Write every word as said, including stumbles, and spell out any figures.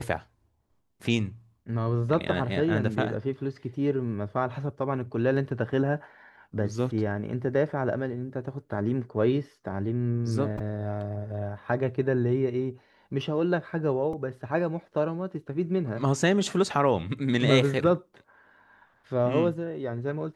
دافع فين؟ ما هو بالظبط يعني انا يعني حرفيا انا دافع. بيبقى فيه فلوس كتير مدفوعة على حسب طبعا الكلية اللي انت داخلها. بس بالظبط. يعني انت دافع على امل ان انت تاخد تعليم كويس، تعليم بالظبط. آه، حاجة كده اللي هي ايه، مش هقول لك حاجة واو، بس حاجة محترمة تستفيد منها. ما هو هي مش فلوس حرام من ما الاخر. بالظبط. فهو امم. زي يعني زي ما قلت